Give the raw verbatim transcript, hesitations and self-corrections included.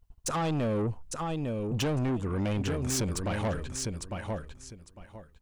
I know, I know, Joe knew the remainder of the sentence by heart, the sentence by heart, the sentence by heart.